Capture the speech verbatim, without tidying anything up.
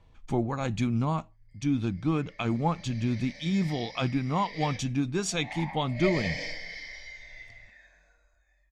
For what I do not do the good, I want to do the evil. I do not want to do this, I keep on doing.